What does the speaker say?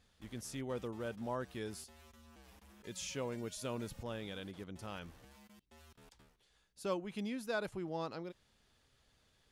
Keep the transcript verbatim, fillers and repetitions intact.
You can see where the red mark is. It's showing which zone is playing at any given time. So we can use that if we want. I'm gonna